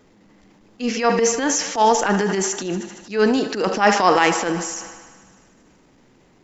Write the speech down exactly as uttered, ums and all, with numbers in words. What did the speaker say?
If your business falls under this scheme, you will need to apply for a license.